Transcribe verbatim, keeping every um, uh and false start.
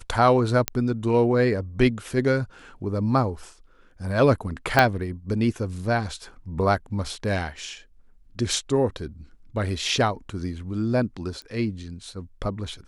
towers up in the doorway a big figure with a mouth, an eloquent cavity beneath a vast black mustache, distorted by his shout to these relentless agents of publicity.